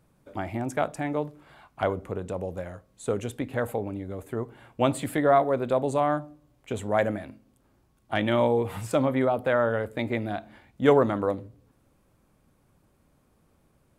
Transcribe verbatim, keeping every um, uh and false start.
my hands got tangled, I would put a double there. So just be careful when you go through. Once you figure out where the doubles are, just write them in. I know some of you out there are thinking that you'll remember them.